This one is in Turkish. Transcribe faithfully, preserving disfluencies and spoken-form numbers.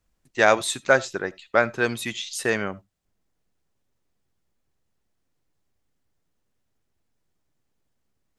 Ya bu sütlaç direkt. Ben tiramisu hiç, hiç sevmiyorum.